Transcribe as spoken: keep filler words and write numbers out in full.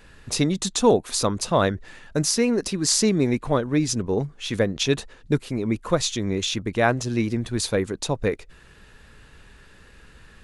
Continued to talk for some time, and seeing that he was seemingly quite reasonable, she ventured, looking at me questioningly as she began to lead him to his favourite topic.